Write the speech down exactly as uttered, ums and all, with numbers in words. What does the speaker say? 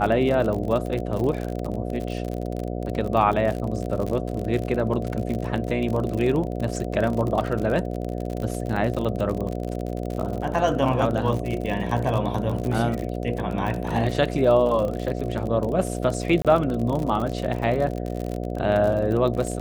عليا لو وافقت هروح، لو موافقتش فكده ضاع عليا خمس درجات. وغير كده برضو كان في امتحان تاني برضو غيره نفس الكلام برضو عشر لبات بس كان عليه تلات درجات. ثلاث درجات بسيط يعني، حتى لو ما حضرتوش آه. مش تفرق معاك في حاجه. شكلي اه شكلي مش هحضره. بس فصحيت بقى من النوم ما عملتش اي حاجه، آه دوبك بس